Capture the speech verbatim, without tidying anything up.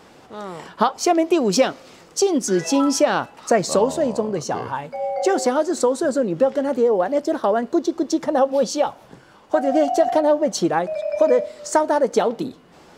嗯，好，下面第五项，禁止惊吓在熟睡中的小孩。哦 就小孩子熟睡的时候，你不要跟他叠玩，那觉得好玩，咕叽咕叽，看他会不会笑，或者可以这样看他会不会起来，或者烧他的脚底。